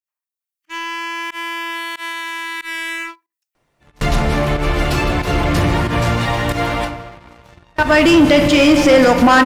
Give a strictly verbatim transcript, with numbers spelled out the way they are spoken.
kabaddi interchange से लोकमान्य